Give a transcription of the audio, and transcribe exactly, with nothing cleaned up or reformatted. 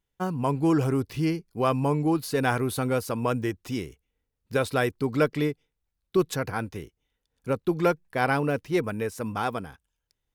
मङ्गोलहरू थिए वा मङ्गोल सेनाहरूसँग सम्बन्धित थिए जसलाई तुगलकले तुच्छ ठान्थे र तुगलक कराउन थिए भन्ने सम्भावना